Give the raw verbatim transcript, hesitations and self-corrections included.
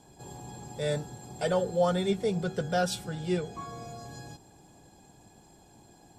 And I don't want anything but the best for you.